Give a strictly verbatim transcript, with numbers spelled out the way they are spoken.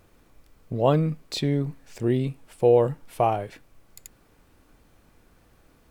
One, two, three, four, five.